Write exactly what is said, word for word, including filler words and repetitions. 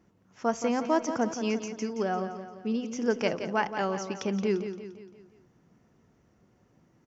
For Singapore to continue to do well, we need to look at what else we can do.